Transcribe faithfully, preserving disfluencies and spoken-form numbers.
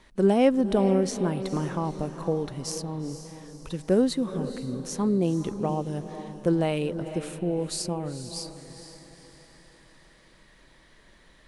The lay of the dolorous night my harper called his song, but of those who hearkened, some named it rather the lay of the four sorrows.